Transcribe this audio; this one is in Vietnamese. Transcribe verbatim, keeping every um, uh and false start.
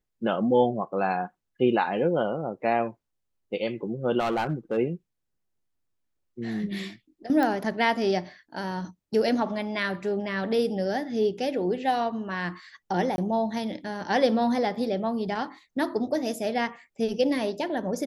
nợ môn hoặc là thi lại rất là rất là cao, thì em cũng hơi lo lắng một tí. Ừm. Đúng rồi, thật ra thì uh, dù em học ngành nào, trường nào đi nữa thì cái rủi ro mà ở lại môn hay uh, ở lại môn hay là thi lại môn gì đó nó cũng có thể xảy ra. Thì cái này chắc là mỗi sinh